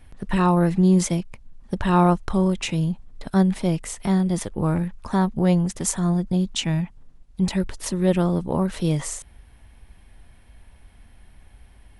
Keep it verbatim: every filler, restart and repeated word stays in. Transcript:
the power of music, the power of poetry, to unfix and, as it were, clap wings to solid nature, interprets the riddle of Orpheus.